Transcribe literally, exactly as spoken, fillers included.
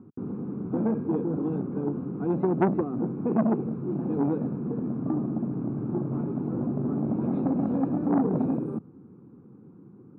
I just saw this one. That was it.